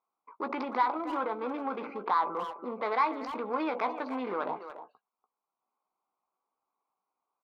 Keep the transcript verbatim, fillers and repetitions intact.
Utilitzar-lo lliurement i modificar-lo. Integrar i distribuir aquestes millores.